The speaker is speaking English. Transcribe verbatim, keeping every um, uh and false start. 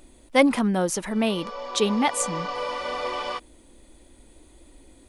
Then come those of her maid, Jane Metson.